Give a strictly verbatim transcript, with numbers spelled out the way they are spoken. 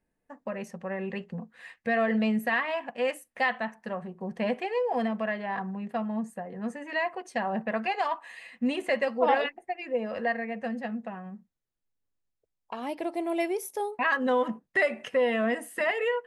por eso, por el ritmo. Pero el mensaje es catastrófico. Ustedes tienen una por allá muy famosa. Yo no sé si la he escuchado, espero que no. Ni se te ocurre ver ¿Cuál? ese video, la reggaetón champán. Ay, creo que no lo he visto. Ah, no te creo, ¿en serio?